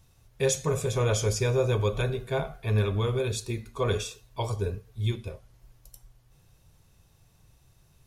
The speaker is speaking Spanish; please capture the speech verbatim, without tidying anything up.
Es profesor asociado de botánica en el Weber State College, Ogden, Utah.